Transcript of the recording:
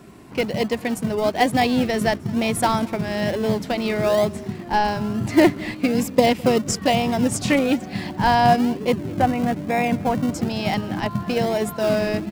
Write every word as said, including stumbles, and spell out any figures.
Make a difference in the world, as naive as that may sound from a little twenty year old um, who's barefoot playing on the street. Um, it's something that's very important to me, and I feel as though